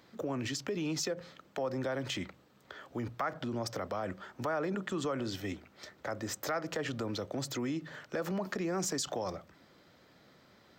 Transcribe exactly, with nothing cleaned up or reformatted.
com anos de experiência, podem garantir. O impacto do nosso trabalho vai além do que os olhos veem. Cada estrada que ajudamos a construir leva uma criança à escola.